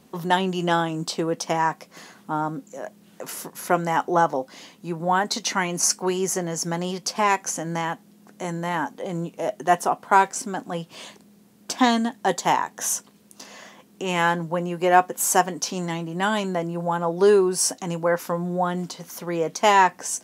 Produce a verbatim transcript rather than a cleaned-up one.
of ninety-nine to attack um, f from that level. You want to try and squeeze in as many attacks in that, in that, and uh, that's approximately ten attacks. And when you get up at seventeen ninety-nine, then you want to lose anywhere from one to three attacks